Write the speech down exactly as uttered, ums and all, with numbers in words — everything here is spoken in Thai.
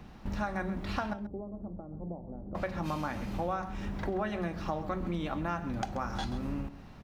ถ้างั้นถ้างั้นกูว่าก็ทำตามเขาบอกแล้วก็ไปทำมาใหม่เพราะว่ากูว่ายังไงเขาก็มีอำนาจเหนือกว่ามึง